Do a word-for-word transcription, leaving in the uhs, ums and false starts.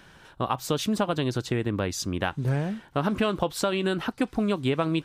앞서 심사 과정에서 제외된 바 있습니다. 네. 한편 법사위는 학교폭력 예방 및